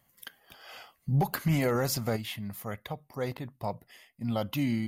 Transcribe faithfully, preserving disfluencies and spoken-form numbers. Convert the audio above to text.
Book me a reservation for a top rated pub in Ladue